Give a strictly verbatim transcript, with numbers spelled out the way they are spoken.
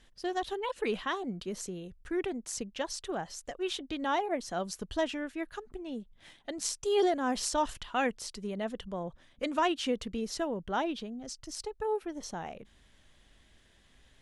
so that on every hand, you see, prudence suggests to us that we should deny ourselves the pleasure of your company, and steel in our soft hearts to the inevitable, invite you to be so obliging as to step over the side.